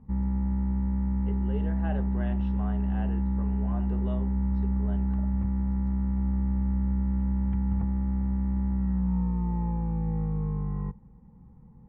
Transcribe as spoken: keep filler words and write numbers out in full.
It later had a branch line added from Wandolo to Glencoe.